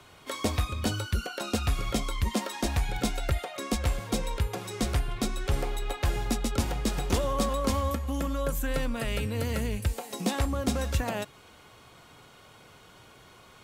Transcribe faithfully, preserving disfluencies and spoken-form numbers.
मैंने नामन बचा